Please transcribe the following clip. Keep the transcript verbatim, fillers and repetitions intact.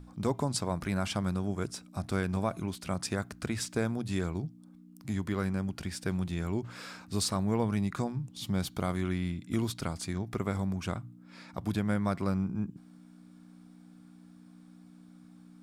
Dokonca vám prinášame novú vec a to je nová ilustrácia k tristému dielu, k jubilejnému tristému dielu. So Samuelom Rinikom sme spravili ilustráciu prvého muža a budeme mať len